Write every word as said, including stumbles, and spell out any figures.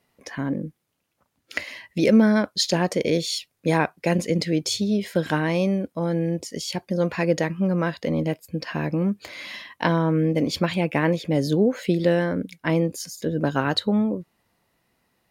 getan. Wie immer starte ich ja ganz intuitiv rein und ich habe mir so ein paar Gedanken gemacht in den letzten Tagen, ähm, denn ich mache ja gar nicht mehr so viele Einzelberatungen,